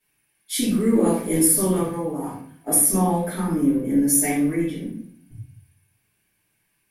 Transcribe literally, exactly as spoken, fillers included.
She grew up in Solarola, a small commune in the same region.